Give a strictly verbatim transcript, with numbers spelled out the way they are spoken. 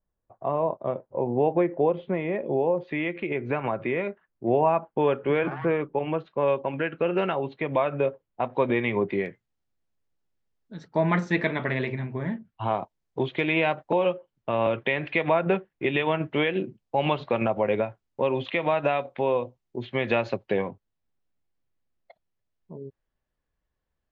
अ, अ, वो कोई कोर्स नहीं है, वो सीए की एग्जाम आती है। वो आप ट्वेल्थ कॉमर्स कंप्लीट कर दो ना, उसके बाद आपको देनी होती है। कॉमर्स से करना पड़ेगा लेकिन हमको है। हाँ, उसके लिए आपको टेंथ के बाद इलेवन ट्वेल्व कॉमर्स करना पड़ेगा, और उसके बाद आप अ, उसमें जा सकते हो।